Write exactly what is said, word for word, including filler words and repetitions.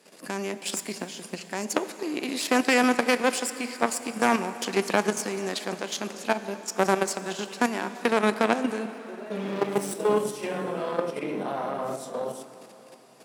spotkanie wszystkich naszych mieszkańców i świętujemy tak jak we wszystkich polskich domach, czyli tradycyjne świąteczne potrawy. Składamy sobie życzenia, śpiewamy kolędy. Chrystus się rodzi na